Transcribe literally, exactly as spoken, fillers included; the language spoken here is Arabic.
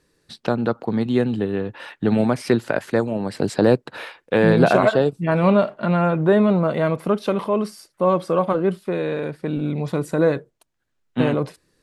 ستاند اب كوميديان ل... لممثل في افلام ومسلسلات. أه مش لا انا عارف شايف. يعني، وانا انا دايما ما يعني ما اتفرجتش عليه خالص طه بصراحة، غير في في المسلسلات. آه، مم. لو